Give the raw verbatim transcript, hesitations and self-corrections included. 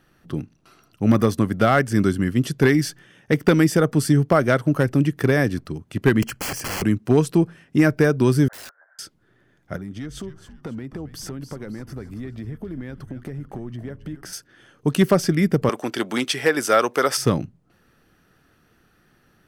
Uma das novidades em dois mil e vinte e três é que também será possível pagar com cartão de crédito, que permite parcelar o imposto em até doze vezes. Além disso, também tem a opção de pagamento da guia de recolhimento com Q R Code via Pix, o que facilita para o contribuinte realizar a operação.